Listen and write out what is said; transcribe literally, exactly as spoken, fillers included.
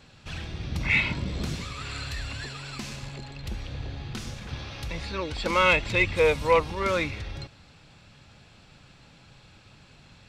This little Shimano T-curve rod really